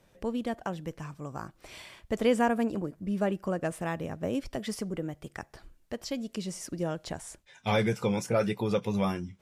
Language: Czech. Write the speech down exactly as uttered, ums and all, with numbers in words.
povídat Alžběta Havlová. Petr je zároveň i můj bývalý kolega z Rádia Wave, takže si budeme tykat. Petře, díky, že jsi udělal čas. Ahoj Bětko, moc krát děkuju za pozvání.